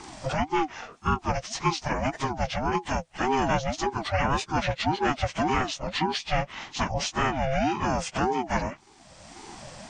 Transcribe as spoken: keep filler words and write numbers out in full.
Viete, politické strany, ktoré počúvali to Kenia väznice, počúvali vás, že či už máte v tom jasno, či už ste sa ustálili v tom výbore.